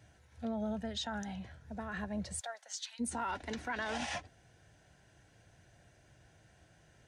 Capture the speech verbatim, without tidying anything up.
I'm a little bit shy about having to start this chainsaw up in front of